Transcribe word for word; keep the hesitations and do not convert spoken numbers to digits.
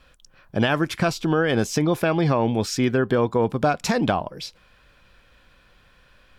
An average customer in a single-family home will see their bill go up about ten dollars.